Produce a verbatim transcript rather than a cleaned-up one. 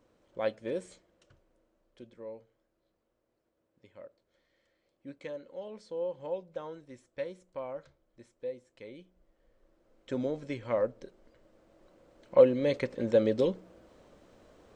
like this to draw the heart. You can also hold down the space bar, the space key, to move the heart. I'll make it in the middle.